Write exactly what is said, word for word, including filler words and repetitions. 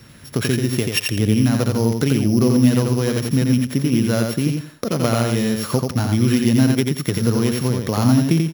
stošesťdesiatštyri navrhol tri úrovne rozvoja vesmírnych civilizácií. Prvá je schopná využiť energetické zdroje svojej planéty,